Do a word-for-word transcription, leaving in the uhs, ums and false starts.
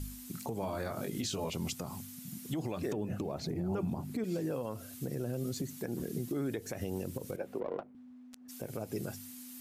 kovaa ja isoa semmoista juhlan tuntua siihen no, hommaan. Kyllä joo. Meillähän on sitten niin kuin yhdeksän hengen popera tuolla sitten ratinasta